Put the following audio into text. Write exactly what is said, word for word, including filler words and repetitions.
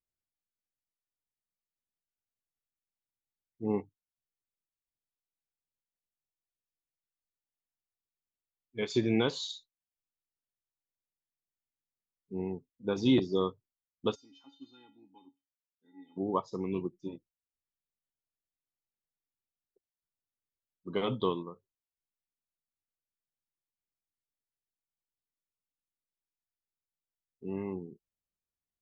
إمم. يا سيد الناس؟ إمم، لذيذ آه، بس مش حاسّه زي أبوه برضه، يعني أبوه أحسن منّه بكتير. بجد والله! إمم.